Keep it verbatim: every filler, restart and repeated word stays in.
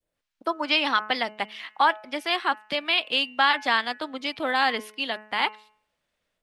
तो मुझे यहाँ पर लगता है। और जैसे हफ्ते में एक बार जाना तो मुझे थोड़ा रिस्की लगता है,